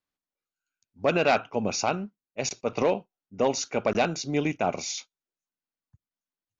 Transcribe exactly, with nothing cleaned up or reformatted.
Venerat com a sant, és patró dels capellans militars.